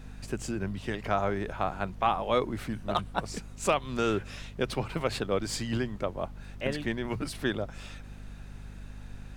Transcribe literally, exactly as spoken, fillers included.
Tiden, at Michael Carøe har han bare røv i filmen, og sammen med, jeg tror det var Charlotte Sieling, der var hans kvindelig modspiller.